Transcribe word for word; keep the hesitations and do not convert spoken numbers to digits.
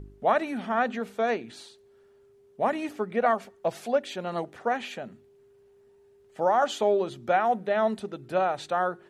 Why do you hide your face? Why do you forget our affliction and oppression? For our soul is bowed down to the dust. Our